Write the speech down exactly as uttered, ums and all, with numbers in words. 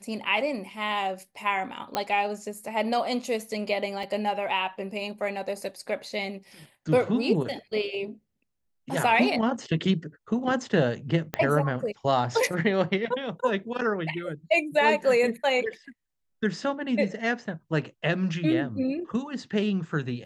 I didn't have Paramount. Like I was just, I had no interest in getting like another app and paying for another subscription. So but who, recently, yeah, sorry, who wants to keep, who wants to get Paramount exactly. Plus? Really? Like, what are we doing? Exactly. Like, it's like, there's, there's so many of these apps now, like M G M. Mm-hmm. Who is paying for the